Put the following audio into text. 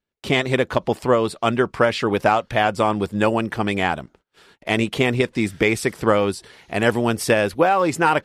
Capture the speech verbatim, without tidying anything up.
can't hit a couple throws under pressure without pads on with no one coming at him. And he can't hit these basic throws. And everyone says, well, he's not a